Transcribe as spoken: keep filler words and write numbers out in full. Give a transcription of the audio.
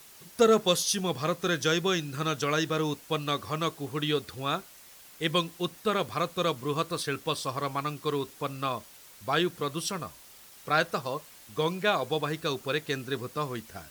उत्तर पश्चिम भारत में जैव इंधन जलाइबार उत्पन्न घन कुहुड़ी और धुआं एवं उत्तर भारतर बृहत शिल्प सहर मानकर उत्पन्न वायु प्रदूषण प्रायतः गंगा अववाहिका उपरे केन्द्रीभूत होता है।